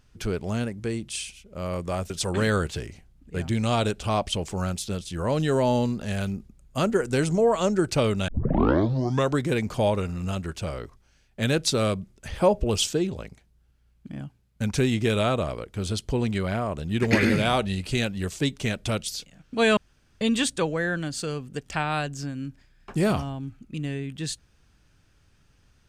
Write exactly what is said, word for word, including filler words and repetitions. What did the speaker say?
to Atlantic Beach, uh, it's a rarity. They yeah. do not at Topsail, for instance. You're on your own, and under there's more undertow now. I remember getting caught in an undertow, and it's a helpless feeling. Yeah. Until you get out of it, because it's pulling you out, and you don't want to get out, and you can't. Your feet can't touch. Yeah. Well, and just awareness of the tides, and yeah, um, you know, just